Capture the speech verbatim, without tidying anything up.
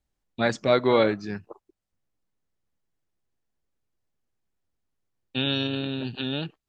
Mais pagode. Uhum.